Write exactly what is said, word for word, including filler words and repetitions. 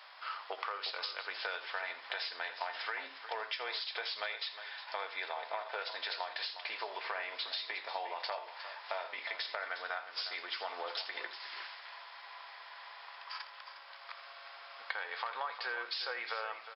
or process every third frame, decimate by three, or a choice to decimate however you like. I personally just like to keep all the frames and speed the whole lot up, uh, but you can experiment with that and see which one works for you. Okay, if I'd like to save a